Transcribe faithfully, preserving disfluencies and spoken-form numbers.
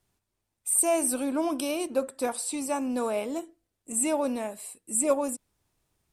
seize rue Longué Docteur Suzanne Noël, zéro neuf, zéro zéro